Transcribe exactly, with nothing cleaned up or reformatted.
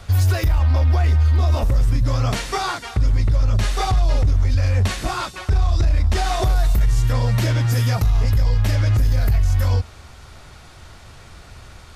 Stay out my way, mother. First we gonna rock, then we gonna roll, then we let it pop, don't let it go. X gon' give it to ya, he gon' give it to ya. X gon'